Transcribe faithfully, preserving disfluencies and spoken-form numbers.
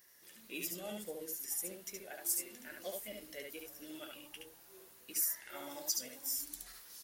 He is known for his distinctive accent and often interjects humor into his announcements.